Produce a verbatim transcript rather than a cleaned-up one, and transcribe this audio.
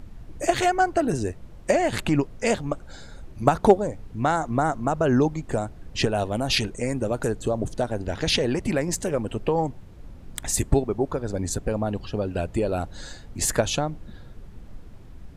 איך האמנת לזה? איך? כאילו, איך? מה, מה קורה? מה, מה, מה בלוגיקה של ההבנה של אין דבר כזה צורה מובטחת? ואחרי שהעליתי לאינסטגרם את אותו סיפור בבוקרשט, ואני אספר מה אני חושב על דעתי על העסקה שם,